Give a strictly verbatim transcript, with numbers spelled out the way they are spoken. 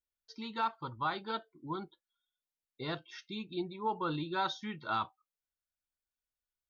Bundesliga verweigert und er stieg in die Oberliga Süd ab.